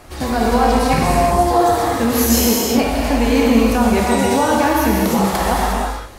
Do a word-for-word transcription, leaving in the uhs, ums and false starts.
제가 놓아주시고 음식 네, 근데 이 동작 예쁘게 우아하게 할 수 있는 거 같아요?